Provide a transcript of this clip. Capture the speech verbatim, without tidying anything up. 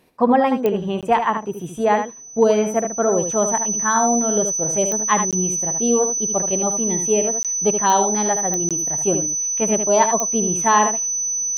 cómo la inteligencia artificial puede ser provechosa en cada uno de los procesos administrativos y, por qué no, financieros de cada una de las administraciones, que se pueda optimizar